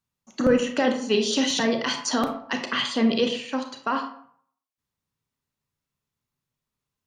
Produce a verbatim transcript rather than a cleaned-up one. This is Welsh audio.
Drwy'r gerddi llysiau eto ac allan i'r rhodfa.